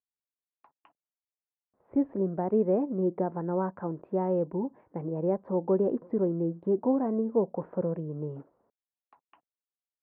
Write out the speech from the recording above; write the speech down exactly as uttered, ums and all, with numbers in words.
Cecily Mbarire nĩ ngavana wa kaũntĩ ya Embu na nĩ arĩ atongoria iturwa-inĩ ingĩ ngũrani gũkũ bũrũri-inĩ.